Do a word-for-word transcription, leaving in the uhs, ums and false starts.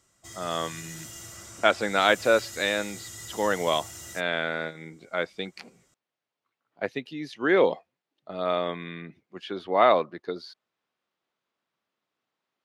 um, passing the eye test and scoring well. And I think, I think he's real, um, which is wild because